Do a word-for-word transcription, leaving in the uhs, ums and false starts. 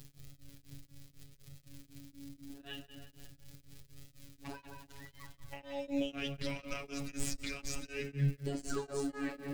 Oh my god, that was disgusting.